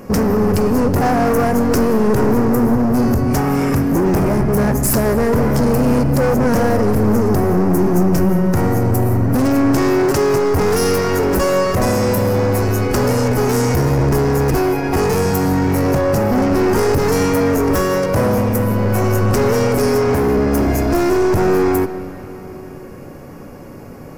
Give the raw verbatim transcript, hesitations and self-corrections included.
Tawar biru melihat laksanaan kita merindu.